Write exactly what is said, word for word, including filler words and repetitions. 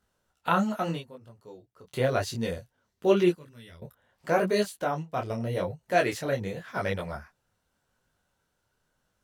आं आंनि गन्थंखौ खोबथेयालासिनो पल्लीकर्नईआव garbage damp बारलांनायाव गारि सालायनो हानाय नङा।